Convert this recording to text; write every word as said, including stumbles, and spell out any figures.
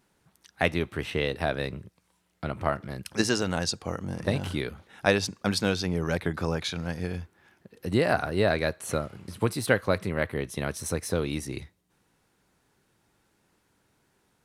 I do appreciate having an apartment. This is a nice apartment. Thank yeah. you. I just I'm just noticing your record collection right here. Yeah, yeah. I got some. Once you start collecting records, you know, it's just like so easy.